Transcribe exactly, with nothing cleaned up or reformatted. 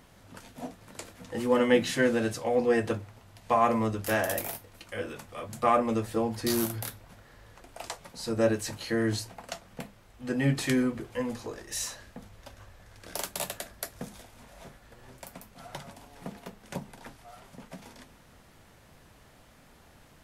And you want to make sure that it's all the way at the bottom of the bag, or the uh, bottom of the fill tube, so that it secures the new tube in place.